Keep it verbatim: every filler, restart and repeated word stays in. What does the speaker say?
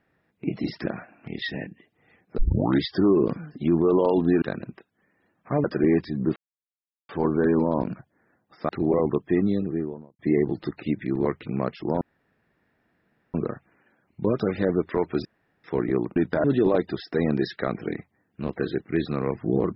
"It is done," he said. "The war is true. You will all be lieutenant." I treated before very long. Thought to world opinion, we will not be able to keep you working much longer. But I have a proposition for you. Would you like to stay in this country, not as a prisoner of war,